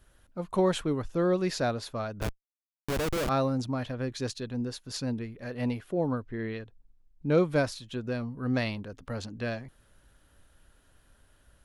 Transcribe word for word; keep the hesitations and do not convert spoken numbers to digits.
Of course, we were thoroughly satisfied that whatever islands might have existed in this vicinity at any former period, no vestige of them remained at the present day.